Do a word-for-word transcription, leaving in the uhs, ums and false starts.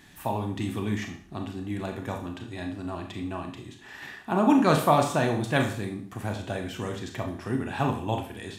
following devolution under the new Labour government at the end of the nineteen nineties. And I wouldn't go as far as to say almost everything Professor Davis wrote is coming true, but a hell of a lot of it is.